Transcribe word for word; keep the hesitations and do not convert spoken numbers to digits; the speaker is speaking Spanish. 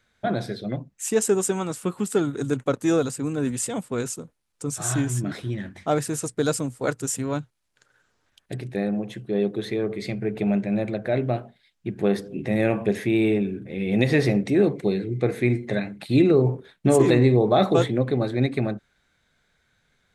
Bueno, es eso, ¿no? Sí, hace dos semanas fue justo el, el del partido de la segunda división, fue eso. Entonces Ah, sí, sí. imagínate. A veces esas peleas son fuertes igual. Hay que tener mucho cuidado. Yo considero que siempre hay que mantener la calma y pues tener un perfil, eh, en ese sentido, pues un perfil tranquilo. No Sí, te digo bajo, va- sino que más bien hay que mantener